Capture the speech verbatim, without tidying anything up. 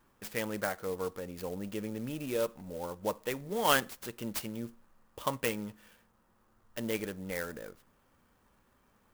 his family back over, but he's only giving the media more of what they want to continue pumping a negative narrative.